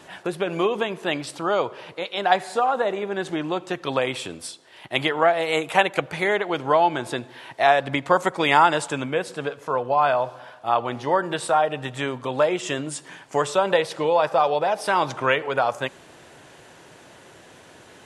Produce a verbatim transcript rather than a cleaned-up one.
who's been moving things through. And I saw that even as we looked at Galatians and get right, and kind of compared it with Romans. And uh, to be perfectly honest, in the midst of it for a while, uh, when Jordan decided to do Galatians for Sunday school, I thought, well, that sounds great without thinking.